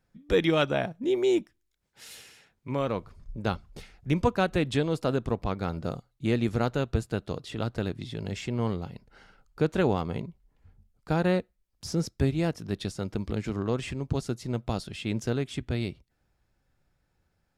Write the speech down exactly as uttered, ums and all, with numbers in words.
perioada aia. Nimic. Mă rog, da. Din păcate, genul ăsta de propagandă e livrată peste tot, și la televiziune, și în online, către oameni care sunt speriați de ce se întâmplă în jurul lor și nu pot să țină pasul și înțeleg și pe ei.